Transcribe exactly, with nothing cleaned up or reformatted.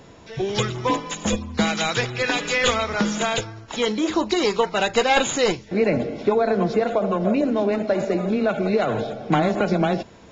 Pulpo, cada vez que la quiero abrazar. ¿Quién dijo que llegó para quedarse? Miren, yo voy a renunciar cuando mil noventa y seis mil afiliados, maestras y maestros.